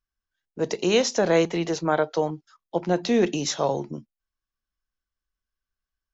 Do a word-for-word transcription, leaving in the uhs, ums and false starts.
Wurdt de earste reedridersmaraton op natueriis holden.